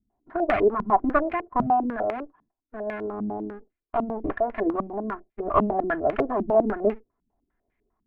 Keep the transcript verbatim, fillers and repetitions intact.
thú vị mà một tính cách hormone nữa. Mà hormone thì có thời gian để mặc, hormone mình ở cái thời gian mình đi